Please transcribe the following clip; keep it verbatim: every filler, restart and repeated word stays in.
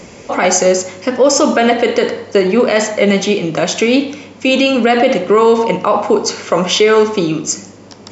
Prices have also benefited the U S energy industry, feeding rapid growth in output from shale fields.